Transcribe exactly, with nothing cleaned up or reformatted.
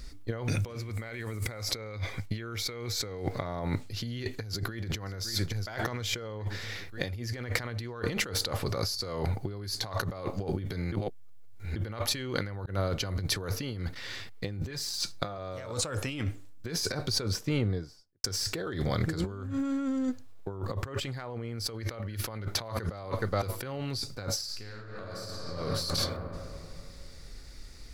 you know, buzz with Maddie over the past uh, year or so. So um, he has agreed to join us back on the show, and he's going to kind of do our intro stuff with us. So we always talk about what we've been what we've been up to, and then we're going to jump into our theme. And this, uh, yeah, what's our theme? This episode's theme is it's a scary one because we're we're approaching Halloween, so we thought it'd be fun to talk about about the films that scare us most.